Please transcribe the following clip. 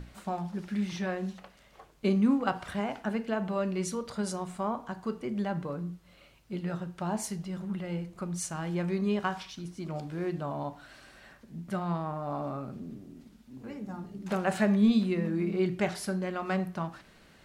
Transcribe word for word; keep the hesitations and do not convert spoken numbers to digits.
enfant, le plus jeune. Et nous, après, avec la bonne, les autres enfants à côté de la bonne. Et le repas se déroulait comme ça. Il y avait une hiérarchie, si l'on veut, dans, dans, oui, dans... dans la famille et le personnel en même temps.